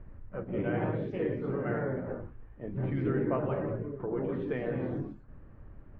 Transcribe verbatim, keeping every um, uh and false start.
of the United States of America and to the republic for which it stands,